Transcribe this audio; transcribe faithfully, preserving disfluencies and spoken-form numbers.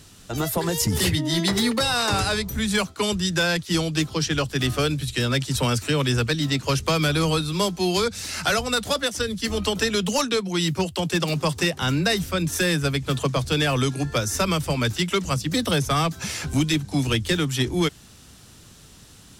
informatique. Bidi bidi ou bah, avec plusieurs candidats qui ont décroché leur téléphone, puisqu'il y en a qui sont inscrits, on les appelle, ils décrochent pas malheureusement pour eux. Alors on a trois personnes qui vont tenter le drôle de bruit pour tenter de remporter un iPhone seize avec notre partenaire, le groupe Sam Informatique. Le principe est très simple, vous découvrez quel objet ou